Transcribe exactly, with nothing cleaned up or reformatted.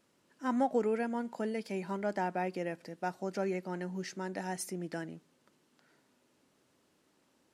اما غرورمان کل کیهان را در بر گرفته و خود را یگانه هوشمند هستی می‌دانیم.